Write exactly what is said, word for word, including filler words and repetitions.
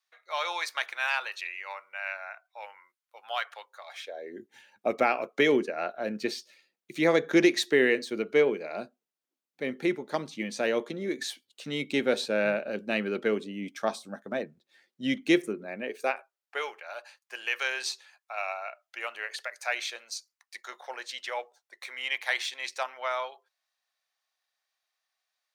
I always make an analogy on uh, on on my podcast show about a builder, and just if you have a good experience with a builder, then people come to you and say, "Oh, can you ex- can you give us a, a name of the builder you trust and recommend?" You'd give them then if that builder delivers uh, beyond your expectations, the good quality job, the communication is done well.